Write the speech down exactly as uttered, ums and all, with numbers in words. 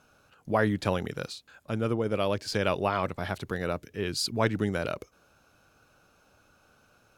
Why are you telling me this? Another way that I like to say it out loud if I have to bring it up is, why do you bring that up?